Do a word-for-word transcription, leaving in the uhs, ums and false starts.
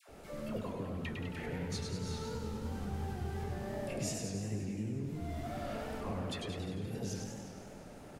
according to appearances, except that you are to live as